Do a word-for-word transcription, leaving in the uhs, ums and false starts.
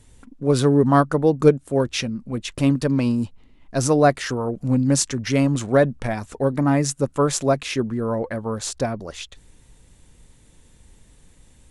was a remarkable good fortune which came to me as a lecturer when Mister James Redpath organized the first lecture bureau ever established.